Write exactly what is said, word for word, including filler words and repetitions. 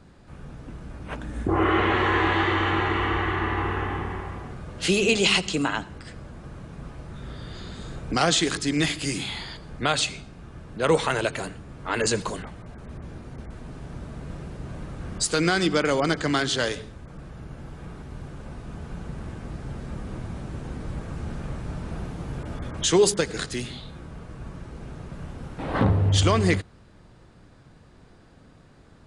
في إلي حكي معك. ماشي اختي بنحكي. ماشي، لروح أنا لكان عن إذنكم. استناني برا وأنا كمان جاي. شو قصتك اختي؟ شلون هيك